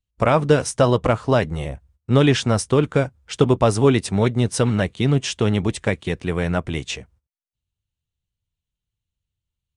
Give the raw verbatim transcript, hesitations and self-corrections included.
Правда, стало прохладнее, но лишь настолько, чтобы позволить модницам накинуть что-нибудь кокетливое на плечи.